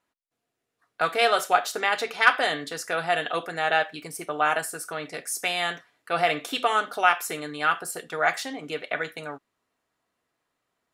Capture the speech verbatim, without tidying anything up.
Okay, let's watch the magic happen. Just go ahead and open that up. You can see the lattice is going to expand. Go ahead and keep on collapsing in the opposite direction and give everything a